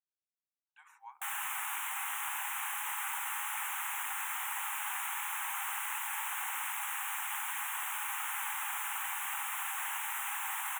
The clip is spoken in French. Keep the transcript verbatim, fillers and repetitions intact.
Deux fois.